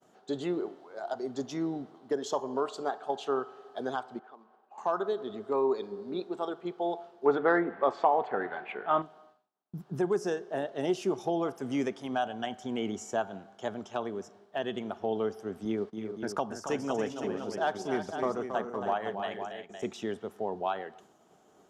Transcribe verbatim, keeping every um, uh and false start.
Did you, I mean, did you get yourself immersed in that culture and then have to become part of it? Did you go and meet with other people? Was it very a solitary venture? Um, there was a, a, an issue of Whole Earth Review that came out in nineteen eighty-seven. Kevin Kelly was editing the Whole Earth Review. It was called The Signal Issue. It was actually the prototype for Wired magazine six years before Wired.